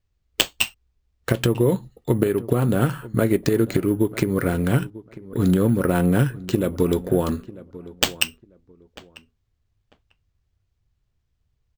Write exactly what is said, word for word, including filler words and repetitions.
Katogo obedo gwana ma gitedo kirubo ki muranga onyo muranga ki labolo kwon.